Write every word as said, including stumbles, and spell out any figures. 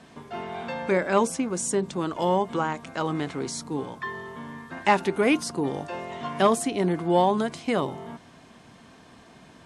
where Elsie was sent to an all-black elementary school. After grade school, Elsie entered Walnut Hill,